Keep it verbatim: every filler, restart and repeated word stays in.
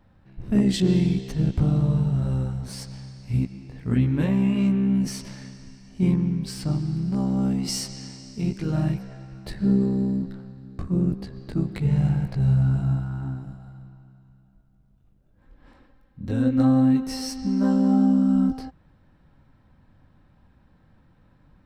Vegetables, it remains in some noise, it like to put together. The night's not